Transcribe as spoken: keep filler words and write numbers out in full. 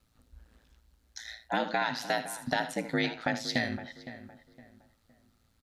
Oh gosh, that's that's a great question.